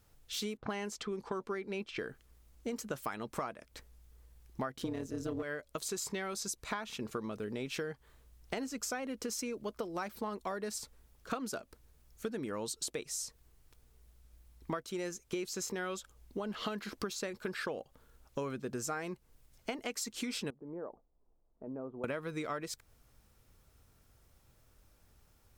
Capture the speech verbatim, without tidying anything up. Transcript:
she plans to incorporate nature into the final product. Martinez is aware of Cisneros' passion for Mother Nature and is excited to see what the lifelong artist comes up for the mural's space. Martinez gave Cisneros one hundred percent control over the design and execution of the mural, and knows whatever the artist